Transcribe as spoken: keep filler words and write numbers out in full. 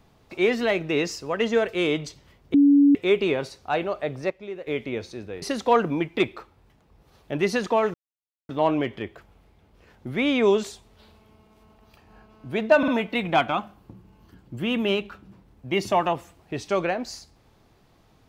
Age like this, what is your age? eight years, I know exactly the eight years is the age. This is called metric and this is called non-metric. We use, with the metric data, we make this sort of histograms